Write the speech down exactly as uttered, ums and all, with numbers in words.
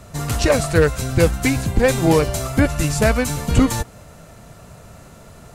Chester defeats Penwood fifty-seven to